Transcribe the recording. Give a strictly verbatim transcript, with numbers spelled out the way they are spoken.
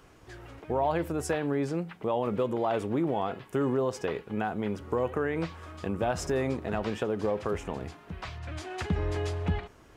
We're all here for the same reason. We all want to build the lives we want through real estate, and that means brokering, investing, and helping each other grow personally.